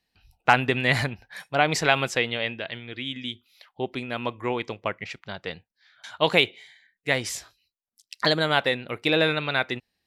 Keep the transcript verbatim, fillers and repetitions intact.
tandem na yan. Maraming salamat sa inyo and I'm really hoping na mag-grow itong partnership natin. Okay, guys. Alam na natin or kilala naman natin